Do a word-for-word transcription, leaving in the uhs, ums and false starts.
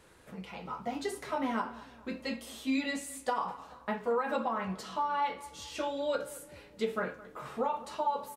from Kmart. They just come out with the cutest stuff. I'm forever buying tights, shorts, different crop tops.